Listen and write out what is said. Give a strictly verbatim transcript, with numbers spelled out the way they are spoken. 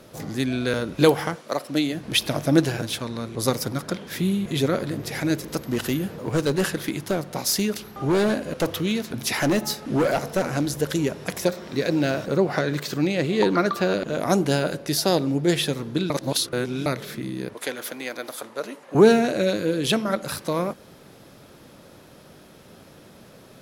هذه اللوحة رقمية مش تعتمدها إن شاء الله وزارة النقل في إجراء الامتحانات التطبيقية، وهذا داخل في إطار تعصير وتطوير الامتحانات وإعطائها مصداقية أكثر، لأن الروحة الإلكترونية هي معناتها عندها اتصال مباشر بالنص في وكالة الفنية للنقل البري وجمع الأخطاء